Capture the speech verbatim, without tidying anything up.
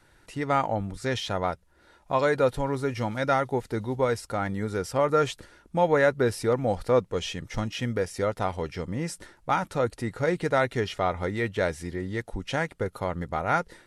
تی و آموزش شود. آقای داتون روز جمعه در گفتگو با اسکای نیوز اظهار داشت ما باید بسیار محتاط باشیم چون چین بسیار تهاجمی است و تاکتیک هایی که در کشورهای جزیره‌ای کوچک به کار میبرد